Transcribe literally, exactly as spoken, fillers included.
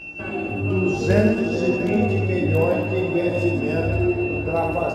duzentos e vinte milhões de investimento para fazer.